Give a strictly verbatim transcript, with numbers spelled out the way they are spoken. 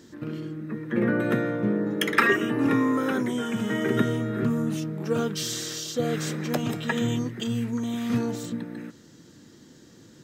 Money, booze, drugs, sex, drinking, evening.